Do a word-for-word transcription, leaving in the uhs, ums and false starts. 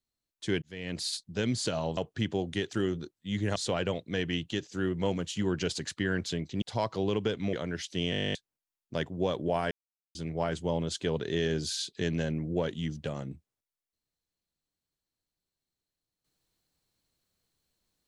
to advance themselves, help people get through. The, you can help so I don't maybe get through moments you were just experiencing. Can you talk a little bit more, understand like what Wise and Wise Wellness Guild is, and then what you've done?